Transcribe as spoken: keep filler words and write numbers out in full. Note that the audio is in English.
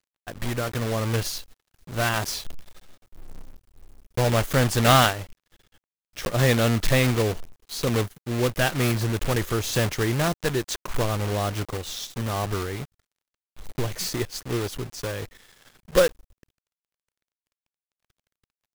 You're not going to want to miss that. Well, my friends and I try and untangle some of what that means in the twenty-first century. Not that it's chronological snobbery, like C S Lewis would say, but